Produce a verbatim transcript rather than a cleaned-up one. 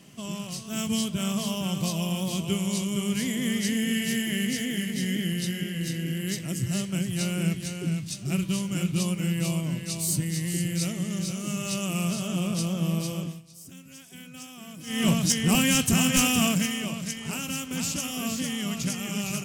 نبود آقا دوری از همه مردم دنیا سیرا سر الهی لایت الهی حرم شاهی و کرد